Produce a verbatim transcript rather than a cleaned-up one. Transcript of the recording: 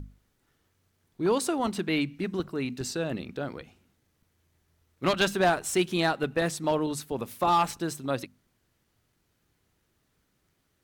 We also want to be biblically discerning, don't we? We're not just about seeking out the best models for the fastest, the most